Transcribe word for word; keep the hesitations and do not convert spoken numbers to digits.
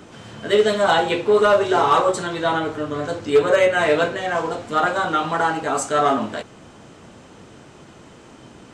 అదేవిధంగా ఎక్కువగా వీళ్ళ ఆలోచన విధానం ఎట్లుంటుందంటే ఎవరైనా ఎవరినైనా కూడా త్వరగా నమ్మడానికి ఆస్కారాలు ఉంటాయి.